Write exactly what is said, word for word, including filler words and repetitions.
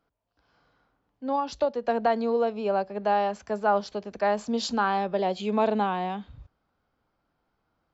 Ну а что ты тогда не уловила, когда я сказал, что ты такая смешная, блядь, юморная?